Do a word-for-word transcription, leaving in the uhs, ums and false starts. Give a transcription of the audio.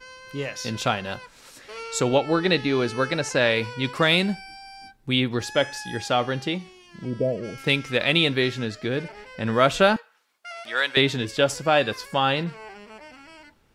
Yes. In China. So what we're going to do is we're going to say, Ukraine, we respect your sovereignty. We don't think that any invasion is good. And Russia, your invasion is justified. That's fine.